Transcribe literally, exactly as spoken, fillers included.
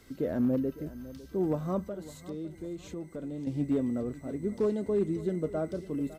के एमएलए थे, तो वहां पर स्टेज पे शो करने नहीं दिया मुनव्वर फारूकी। कोई ना कोई रीजन बताकर पुलिस